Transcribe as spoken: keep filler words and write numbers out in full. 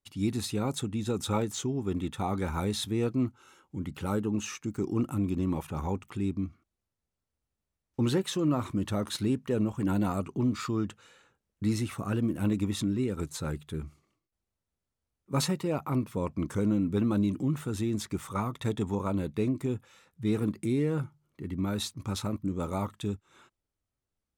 jedes Jahr zu dieser Zeit so, wenn die Tage heiß werden und die Kleidungsstücke unangenehm auf der Haut kleben? Um sechs Uhr nachmittags lebte er noch in einer Art Unschuld, die sich vor allem in einer gewissen Leere zeigte. Was hätte er antworten können, wenn man ihn unversehens gefragt hätte, woran er denke, während er, der die meisten Passanten überragte,